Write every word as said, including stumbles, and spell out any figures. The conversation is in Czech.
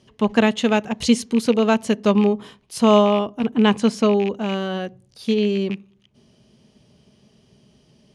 pokračovat a přizpůsobovat se tomu, co, na co jsou uh, ti